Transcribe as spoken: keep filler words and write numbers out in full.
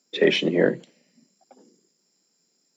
here.